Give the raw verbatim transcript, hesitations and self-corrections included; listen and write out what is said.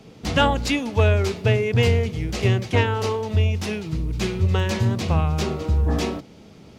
Don't you worry, baby, you can count on me to do my part.